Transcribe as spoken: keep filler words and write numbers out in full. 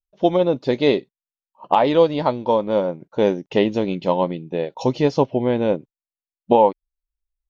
보면은 되게 아이러니한 거는 그 개인적인 경험인데 거기에서 보면은 뭐